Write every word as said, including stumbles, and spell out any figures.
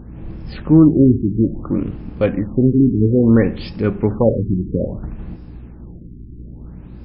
School is a good thing, but it simply doesn't match the profile of the child.